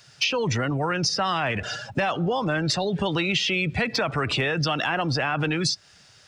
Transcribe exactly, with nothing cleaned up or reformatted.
Children were inside. That woman told police she picked up her kids on Adams Avenue